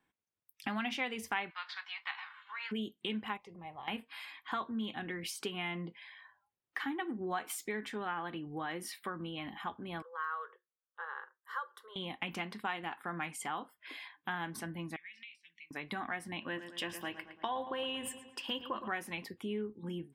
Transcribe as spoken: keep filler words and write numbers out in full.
I want to share these five books with you that have really impacted my life, helped me understand kind of what spirituality was for me, and helped me allowed, uh, helped me identify that for myself. Um, some things I resonate, some things I don't resonate with. Just like always, take what resonates with you, leave